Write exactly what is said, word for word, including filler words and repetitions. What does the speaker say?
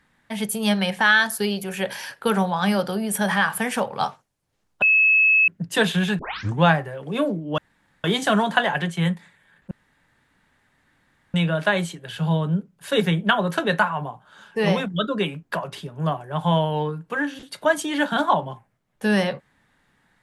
但是今年没发，所以就是各种网友都预测他俩分手了。确实是挺怪的，因为我我印象中他俩之前那个在一起的时候，狒狒闹得特别大嘛，微对博都给搞停了，然后不是关系一直很好吗？对，